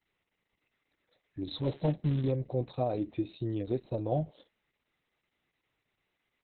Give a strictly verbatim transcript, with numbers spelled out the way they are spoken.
Le soixante millième contrat a été signé récemment.